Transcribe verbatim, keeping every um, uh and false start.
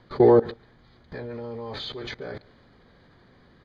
cord and an on-off switch back